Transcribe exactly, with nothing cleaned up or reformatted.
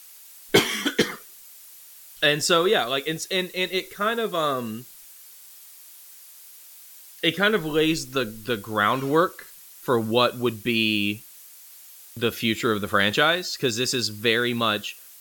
And so, yeah, like, and, and, and it kind of, um, it kind of lays the, the groundwork for what would be the future of the franchise, because this is very much